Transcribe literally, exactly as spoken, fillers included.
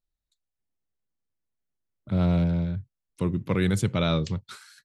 Ah, por, por bienes separados, ¿no?